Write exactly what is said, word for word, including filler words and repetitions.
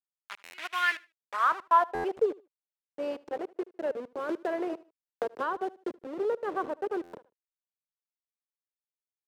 भगवान् मां पातयति। ते चलच्चित्ररूपान्तरणे कथावस्तु पूर्णतः हतवन्तः।